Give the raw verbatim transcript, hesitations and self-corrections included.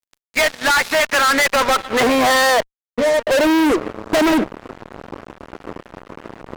ये लाशें कराने का वक्त नहीं है। ये बड़ी समझ